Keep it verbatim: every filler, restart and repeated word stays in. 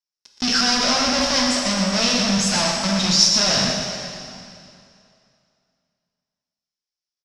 He called over the fence and made himself understood.